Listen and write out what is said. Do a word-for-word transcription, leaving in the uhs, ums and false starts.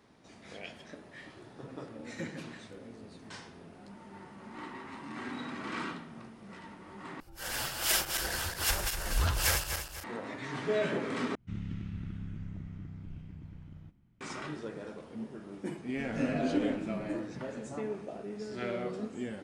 Sounds like out of a horror movie. Yeah. Yeah. So, yeah.